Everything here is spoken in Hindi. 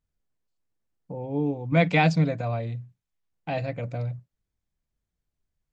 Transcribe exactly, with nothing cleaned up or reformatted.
ओ मैं कैच में लेता भाई, ऐसा करता मैं।